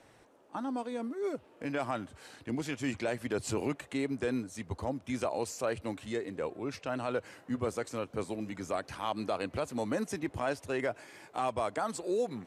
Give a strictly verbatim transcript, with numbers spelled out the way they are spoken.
Anna-Maria Mühe in der Hand. Den muss ich natürlich gleich wieder zurückgeben, denn sie bekommt diese Auszeichnung hier in der Ullsteinhalle. Über sechshundert Personen, wie gesagt, haben darin Platz. Im Moment sind die Preisträger aber ganz oben